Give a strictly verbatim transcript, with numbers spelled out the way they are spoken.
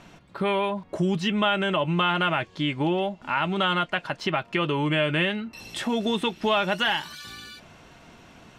그 고집 많은 엄마 하나 맡기고 아무나 하나 딱 같이 맡겨 놓으면은 초고속 부하 가자.